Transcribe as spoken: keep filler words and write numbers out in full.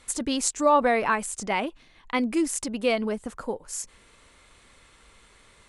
to be strawberry ice today, and goose to begin with, of course.